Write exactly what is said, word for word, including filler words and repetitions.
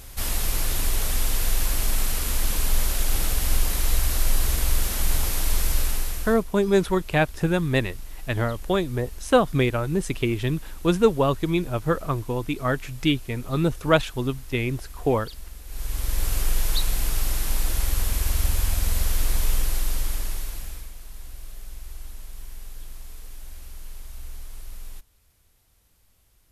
Her appointments were kept to the minute, and her appointment, self-made on this occasion, was the welcoming of her uncle the Archdeacon on the threshold of Dane's court.